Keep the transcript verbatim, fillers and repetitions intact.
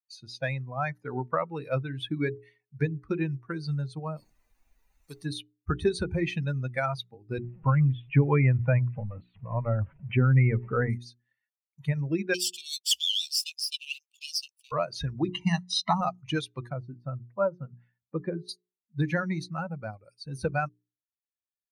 sustained life. There were probably others who had been put in prison as well. But this participation in the gospel that brings joy and thankfulness on our journey of grace can lead us for us. And we can't stop just because it's unpleasant, because the journey's not about us. It's about